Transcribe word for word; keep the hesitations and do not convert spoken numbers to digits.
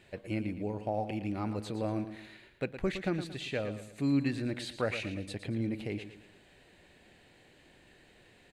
Andy Warhol eating omelets alone. But push comes to shove, food is an expression, it's a communication.